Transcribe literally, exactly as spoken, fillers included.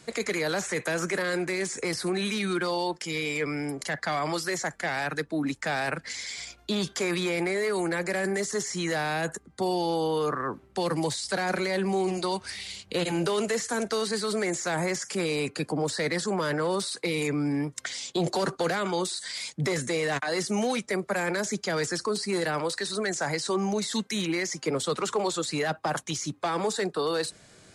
que quería las tetas grandes es un libro que, que acabamos de sacar, de publicar, y que viene de una gran necesidad por, por mostrarle al mundo en dónde están todos esos mensajes que, que como seres humanos eh, incorporamos desde edades muy tempranas y que a veces consideramos que esos mensajes son muy sutiles y que nosotros como sociedad participamos en todo eso.